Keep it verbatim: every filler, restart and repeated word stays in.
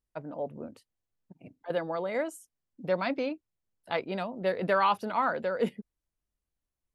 of an old wound. Right. Are there more layers? There might be. I, you know, there there often are. There